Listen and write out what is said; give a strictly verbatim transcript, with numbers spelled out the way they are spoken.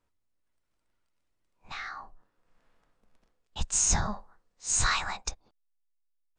Now, it's so silent.